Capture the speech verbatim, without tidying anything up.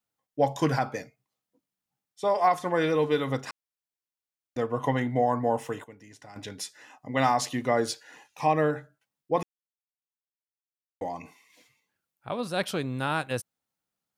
what could have been. So after a little bit of a tangent, they're becoming more and more frequent, these tangents. I'm going to ask you guys, Connor, what did you go on? I was actually not as